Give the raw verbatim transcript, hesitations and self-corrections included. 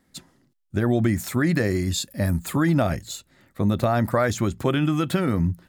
There will be three days and three nights from the time Christ was put into the tomb